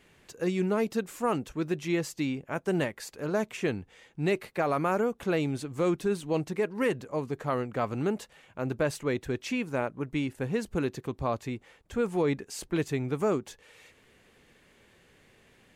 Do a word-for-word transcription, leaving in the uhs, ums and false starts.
a united front with the G S D at the next election. Nick Calamaro claims voters want to get rid of the current government, and the best way to achieve that would be for his political party to avoid splitting the vote.